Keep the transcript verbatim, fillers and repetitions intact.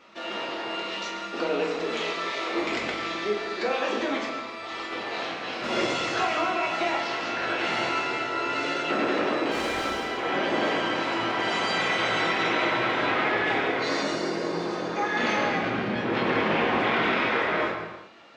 Gotta listen to me. Gotta listen to me. Gotta run that gas.